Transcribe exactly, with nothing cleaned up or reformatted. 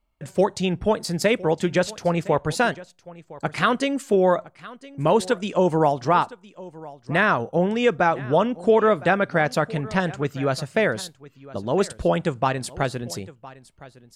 fourteen points since April to just twenty-four percent, accounting for most of the overall drop. Now, only about one quarter of Democrats are content with U S affairs, the lowest point of Biden's presidency.